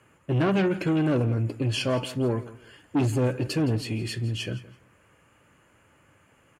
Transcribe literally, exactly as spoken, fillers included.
Another recurring element in Sharp's work is the eternity signature.